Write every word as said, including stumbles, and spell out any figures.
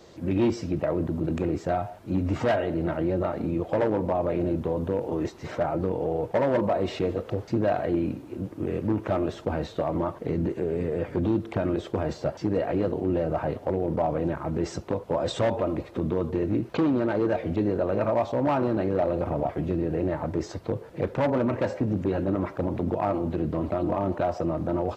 dhageysigii dacwadda gudagelaysaa iyo difaacii dhinacyada iyo qolo walbaaba inay doodo oo istifaacdo oo qolo walba ay sheegato sida ay dhulkan la isku haysto ama xuduudkan la isku haysta sida ayada u leedahay qolo walbaaba inay cadaysato oo ay soo bandhigto doodeedii Kenyana ayada xujadeeda laga rabaa Soomaaliyana ayada laga rabaa xujadeeda inay cadaysato ee problem markaas kadib bay hadana maxkamadda go'aan u diri doontaan go'aankaasna hadana